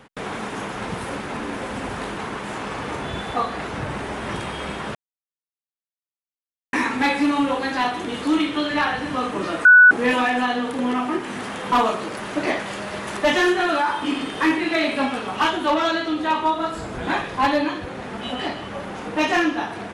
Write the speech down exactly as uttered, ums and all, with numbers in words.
Maximum लोकांच्या हात इथून इथं जरी आले तरी भरपूर जातात, वेळ व्हायला आले लोक म्हणून आपण आवडतो. ओके, त्याच्यानंतर बघा आणखी काही एक्झाम्पल, हात जवळ आले तुमच्या आपोआपच आले ना. ओके, त्याच्यानंतर